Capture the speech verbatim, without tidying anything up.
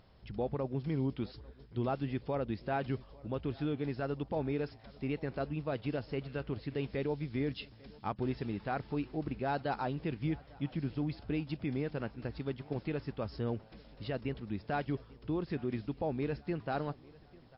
Futebol por alguns minutos. Do lado de fora do estádio, uma torcida organizada do Palmeiras teria tentado invadir a sede da torcida Império Alviverde. A polícia militar foi obrigada a intervir e utilizou spray de pimenta na tentativa de conter a situação. Já dentro do estádio, torcedores do Palmeiras tentaram